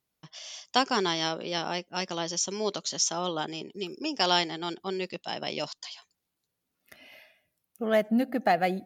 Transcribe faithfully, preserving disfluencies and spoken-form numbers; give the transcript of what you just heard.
takana ja, ja aikalaisessa muutoksessa ollaan, niin, niin minkälainen on, on nykypäivän johtaja? Luulen, että nykypäivän